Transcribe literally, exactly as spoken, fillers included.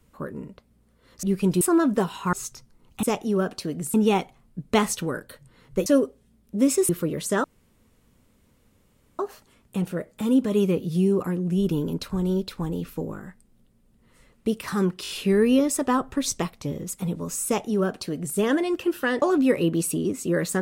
important. So you can do some of the hardest and set you up to exist, and yet best work. That, so this is for yourself and for anybody that you are leading in twenty twenty-four. Become curious about perspectives, and it will set you up to examine and confront all of your A B Cs, your assumptions,